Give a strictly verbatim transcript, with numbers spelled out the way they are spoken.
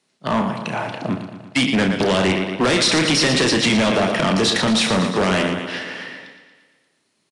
Oh my God, I'm beaten and bloody. Right, Storky Sanchez at gmail dot com. This comes from Brian.